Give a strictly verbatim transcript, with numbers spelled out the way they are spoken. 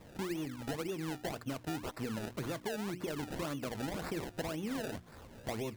Ты говорил не так напутственно. Запомните, Александр, в нашей стране, а вот